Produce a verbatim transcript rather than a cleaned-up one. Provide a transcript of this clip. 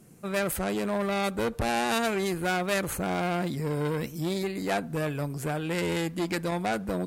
Versailles, non là de Paris à Versailles, il y a de longues allées, digue dans ma dent.